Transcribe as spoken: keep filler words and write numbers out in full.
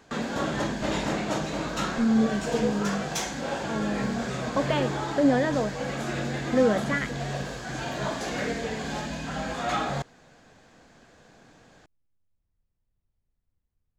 Mình tìm uh, ok, tôi nhớ ra rồi. Lửa trại.